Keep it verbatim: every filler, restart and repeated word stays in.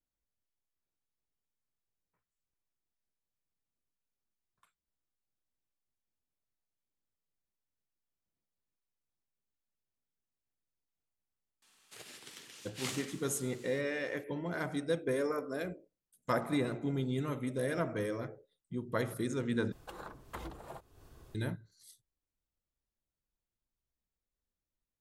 É porque, tipo assim, é, é como a vida é bela, né? Para criança, para o menino, a vida era bela e o pai fez a vida dele, né?